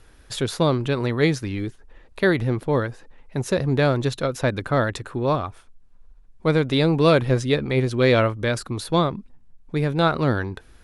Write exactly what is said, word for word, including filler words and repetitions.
Mister Slum gently raised the youth, carried him forth, and set him down just outside the car to cool off. Whether the young blood has yet made his way out of Bascom Swamp, we have not learned.